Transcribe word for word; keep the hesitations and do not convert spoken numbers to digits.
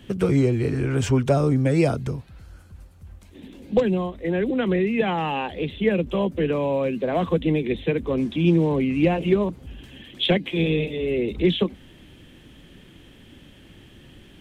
y el, el resultado inmediato. Bueno, en alguna medida es cierto, pero el trabajo tiene que ser continuo y diario, ya que eso